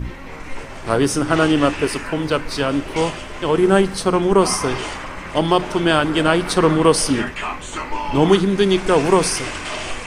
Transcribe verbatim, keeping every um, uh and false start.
다윗은 하나님 앞에서 폼 잡지 않고 어린아이처럼 울었어요. 엄마 품에 안긴 아이처럼 울었습니다. 너무 힘드니까 울었어요.